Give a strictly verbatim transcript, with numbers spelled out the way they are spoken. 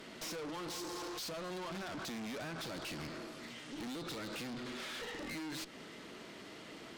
said once, so I don't know what happened to you. You act like him. You look like him. You